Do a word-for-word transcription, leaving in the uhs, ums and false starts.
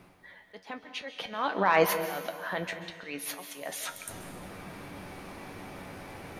The temperature cannot rise above one hundred degrees Celsius.